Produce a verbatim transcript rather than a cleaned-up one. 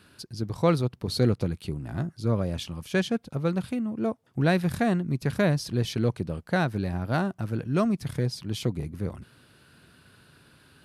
זה בכל זאת פוסל אותה לכהונה, זו הראייה של רב ששת, אבל דחינו, לא. אולי וכן מתייחס לשלא כדרכה ולהערה, אבל לא מתייחס לשוגג ועון.